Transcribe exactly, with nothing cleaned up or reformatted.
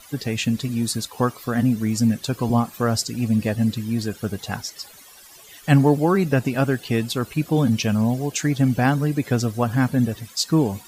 invitation to use his quirk for any reason. It took a lot for us to even get him to use it for the tests. And we're worried that the other kids or people in general will treat him badly because of what happened at his school.